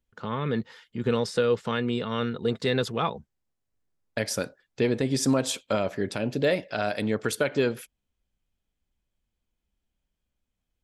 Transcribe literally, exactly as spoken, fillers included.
com. And you can also find me on LinkedIn as well. Excellent. David, thank you so much uh, for your time today uh, and your perspective